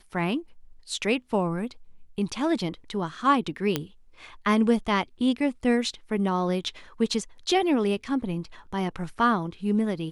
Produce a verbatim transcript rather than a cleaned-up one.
frank, straightforward, intelligent to a high degree, and with that eager thirst for knowledge which is generally accompanied by a profound humility.